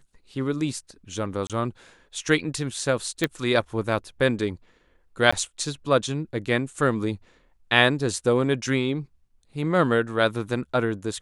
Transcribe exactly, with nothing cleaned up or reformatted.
He released Jean Valjean, straightened himself stiffly up without bending, grasped his bludgeon again firmly, and, as though in a dream, he murmured rather than uttered this